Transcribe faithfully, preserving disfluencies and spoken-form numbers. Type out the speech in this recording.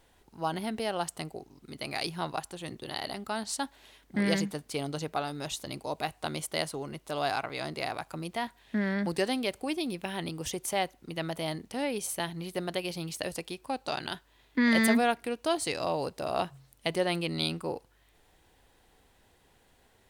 vanhempien lasten kuin mitenkään ihan vastasyntyneiden kanssa. Mm. Ja sitten siinä on tosi paljon myös sitä niin kuin opettamista ja suunnittelua ja arviointia ja vaikka mitä. Mm. Mutta jotenkin, että kuitenkin vähän niin kuin sit se, että mitä mä teen töissä, niin sitten mä tekisinkin sitä yhtäkkiä kotona. Mm. Että se voi olla kyllä tosi outoa. Että jotenkin niin kuin,